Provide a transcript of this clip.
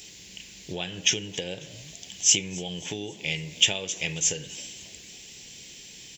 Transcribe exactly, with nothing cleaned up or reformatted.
Wan Chunde, Sim Wong Hoo, and Charles Emerson.